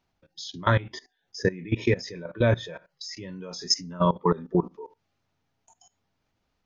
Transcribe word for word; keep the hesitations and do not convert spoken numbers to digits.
Smite se dirige hacia la playa, siendo asesinado por el Pulpo.